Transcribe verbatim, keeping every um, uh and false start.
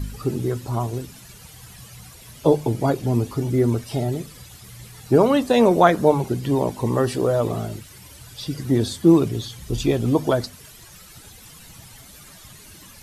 couldn't be a pilot. Oh, a white woman couldn't be a mechanic. The only thing a white woman could do on a commercial airline, she could be a stewardess, but she had to look like